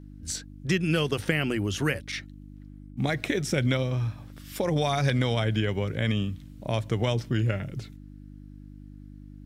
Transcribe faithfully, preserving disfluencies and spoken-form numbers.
didn't know the family was rich. My kids had no, for a while, had no idea about any of the wealth we had.